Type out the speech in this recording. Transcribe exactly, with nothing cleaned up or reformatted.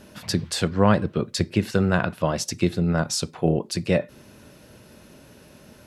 to, to write the book, to give them that advice, to give them that support, to get